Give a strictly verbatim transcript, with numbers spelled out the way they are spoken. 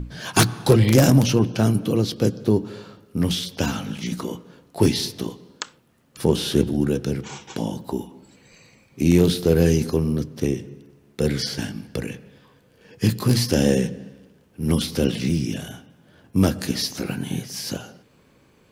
Accogliamo soltanto l'aspetto nostalgico, questo fosse pure per poco. Io starei con te per sempre. E questa è nostalgia, ma che stranezza.